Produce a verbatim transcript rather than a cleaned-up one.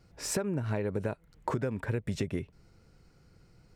ꯁꯝꯅ ꯍꯥꯏꯔꯕꯗ ꯈꯨꯗꯝ ꯈꯔ ꯄꯤꯖꯒꯦ꯫